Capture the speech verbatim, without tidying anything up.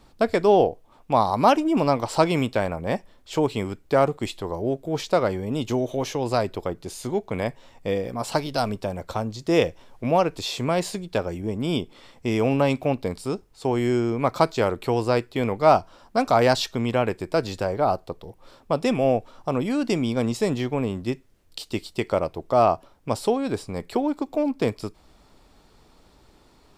だけど、まああまりにもなんか詐欺みたいなね、商品売って歩く人が横行したがゆえに情報商材とか言ってすごくね、えー、まあ詐欺だみたいな感じで思われてしまいすぎたがゆえに、えー、オンラインコンテンツ、そういうまあ価値ある教材っていうのがなんか怪しく見られてた時代があったと。まあでも、あのユーデミーがにせんじゅうごねんにできてきてからとか、まあそういうですね、教育コンテンツ